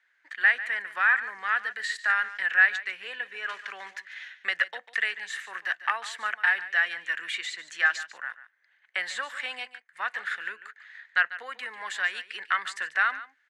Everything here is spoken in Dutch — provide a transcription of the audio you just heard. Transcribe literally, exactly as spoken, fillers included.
leidt een waar nomadenbestaan en reist de hele wereld rond met de optredens voor de alsmaar uitdijende Russische diaspora. En zo ging ik, wat een geluk, naar Podium Mozaïek in Amsterdam